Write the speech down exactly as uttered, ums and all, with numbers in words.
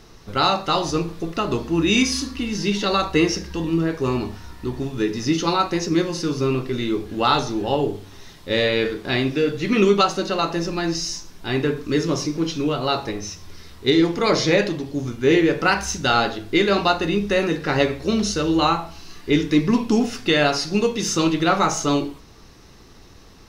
para estar usando o computador. Por isso que existe a latência que todo mundo reclama do Cubo Verde. Existe uma latência, mesmo você usando aquele o ASIO, o ALL, é, ainda diminui bastante a latência, mas ainda mesmo assim continua a latência. E o projeto do Cubo Verde é praticidade. Ele é uma bateria interna, ele carrega como celular, ele tem Bluetooth, que é a segunda opção de gravação